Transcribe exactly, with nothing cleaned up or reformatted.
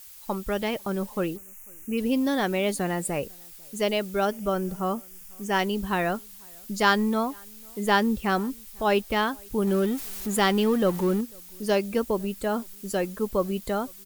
সম্প্ৰদায় অনুসৰি বিভিন্ন নামেৰে জনা যায়, যেনে ব্ৰতবন্ধ, জানিভাৰহ, জান্য, জানধ্যাম, পইতা, পুনুল, জানেউ লগুন, যজ্ঞোপৱিতঃ, যজ্ঞোপৱিত